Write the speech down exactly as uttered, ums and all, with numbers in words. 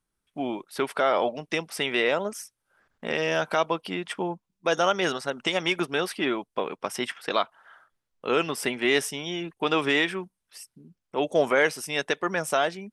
Tipo, se eu ficar algum tempo sem ver elas, é, acaba que, tipo, vai dar na mesma, sabe? Tem amigos meus que eu, pa- eu passei, tipo, sei lá, anos sem ver, assim, e quando eu vejo, ou converso, assim, até por mensagem,